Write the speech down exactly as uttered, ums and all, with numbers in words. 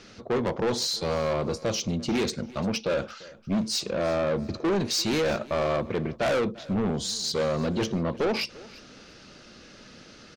Такой вопрос э, достаточно интересный, потому что ведь э, биткоин все э, приобретают ну, с надеждой на то, что